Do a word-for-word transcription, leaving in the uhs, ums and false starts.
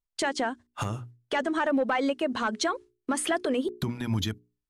चाचा हाँ, क्या तुम्हारा मोबाइल लेके भाग जाऊं? मसला तो नहीं? तुमने मुझे